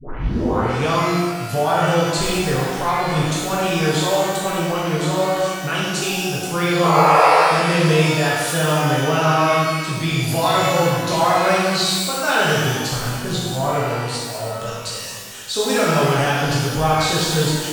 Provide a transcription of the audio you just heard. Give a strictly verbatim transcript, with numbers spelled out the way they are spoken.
Young, viable team. They were probably twenty years old, twenty-one years old, nineteen, the three of them. When they made that film, they went on to be vaudeville darlings, but not at a good time, because vaudeville was all but dead. So we don't know what happened to the Brock sisters.